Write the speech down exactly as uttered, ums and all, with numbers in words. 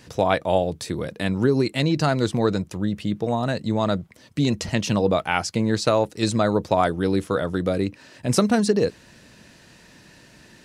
apply all to it. And really, anytime there's more than three people on it, you want to be intentional about asking yourself, is my reply really for everybody? And sometimes it is.